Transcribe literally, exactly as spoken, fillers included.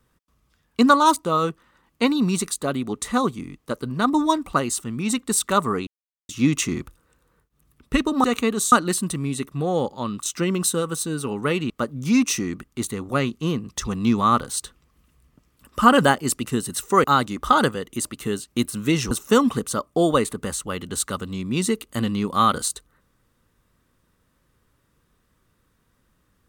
In the last though, any music study will tell you that the number one place for music discovery is YouTube. People might listen to music more on streaming services or radio, but YouTube is their way in to a new artist. Part of that is because it's free. I argue part of it is because it's visual. Film clips are always the best way to discover new music and a new artist.